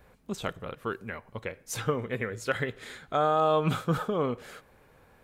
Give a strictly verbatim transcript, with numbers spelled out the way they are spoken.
Let's talk about it for no. Okay. So anyway, sorry. Um,